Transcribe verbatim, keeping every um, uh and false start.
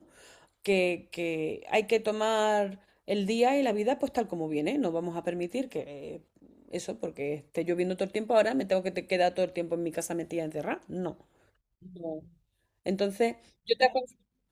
que, que hay que tomar el día y la vida pues tal como viene. No vamos a permitir que eh, eso, porque esté lloviendo todo el tiempo, ahora me tengo que te- quedar todo el tiempo en mi casa metida encerrada. No. No. Entonces, yo te aconsejo.